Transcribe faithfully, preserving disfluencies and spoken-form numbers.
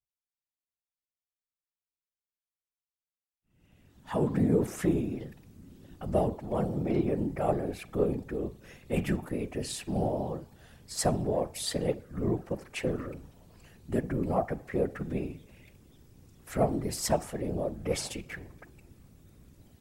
How do you feel about one million dollars going to educate a small, somewhat select group of children that do not appear to be from the suffering or destitute?